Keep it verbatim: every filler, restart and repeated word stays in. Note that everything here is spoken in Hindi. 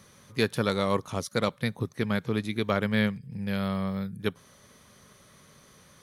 कि अच्छा लगा, और खासकर अपने खुद के मैथोलॉजी के बारे में जब